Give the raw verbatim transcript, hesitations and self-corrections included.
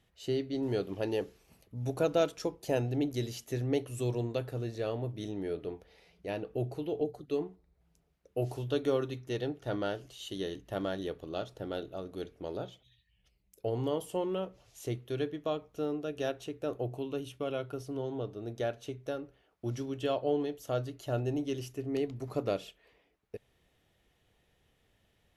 Şeyi bilmiyordum, hani bu kadar çok kendimi geliştirmek zorunda kalacağımı bilmiyordum. Yani okulu okudum. Okulda gördüklerim temel şey, temel yapılar, temel algoritmalar. Ondan sonra sektöre bir baktığında gerçekten okulda hiçbir alakasının olmadığını, gerçekten ucu bucağı olmayıp sadece kendini geliştirmeyi bu kadar